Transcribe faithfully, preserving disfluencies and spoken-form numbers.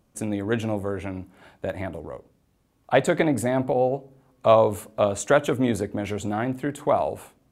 It's in the original version that Handel wrote. I took an example of a stretch of music, measures nine through twelve,